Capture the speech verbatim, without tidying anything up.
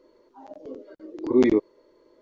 Kuri uyu